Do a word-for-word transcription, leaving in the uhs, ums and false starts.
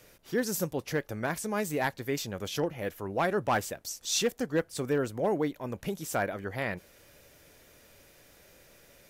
Here's a simple trick to maximize the activation of the short head for wider biceps. Shift the grip so there is more weight on the pinky side of your hand.